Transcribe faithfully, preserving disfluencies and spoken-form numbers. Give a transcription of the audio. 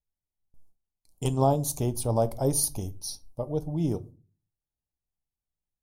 Inline skates are like ice skates, but with wheel.